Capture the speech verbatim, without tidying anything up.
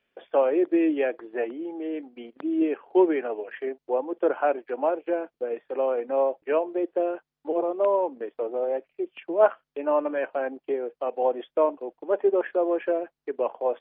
صاحب یک زعیم ملی خوبی نباشیم و همونطور هرج مرج به اصطلاح اینا جام بیته مورانا میسازه. هیچ وقت اینا نمیخواین که افغانستان حکومتی داشته باشه که به خواست